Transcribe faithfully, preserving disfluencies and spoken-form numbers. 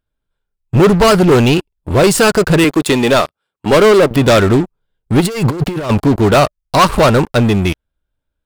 ముర్బాద్లోని వైశాఖ ఖరేకు చెందిన మరో లబ్ధిదారుడు విజయ్ గోతీరాంకు కూడా ఆహ్వానం అందింది.